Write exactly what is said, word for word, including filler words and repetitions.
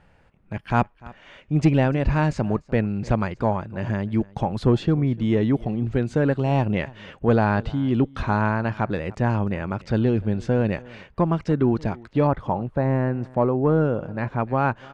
นะครับจริงๆแล้วเนี่ยถ้าสมมติเป็นสมัยก่อนนะฮะยุคของโซเชียลมีเดียยุคของอินฟลูเอนเซอร์แรกๆเนี่ยเวลาที่ลูกค้านะครับหลายๆเจ้าเนี่ยมักจะเลือกอินฟลูเอนเซอร์เนี่ยก็มักจะดูจากยอดของแฟน follower นะครับว่า